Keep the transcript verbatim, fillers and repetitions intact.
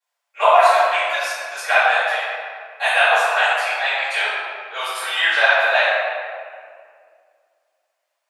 Nobody's going to beat this, this goddamn team. And that was in nineteen ninety-two. It was two years after that.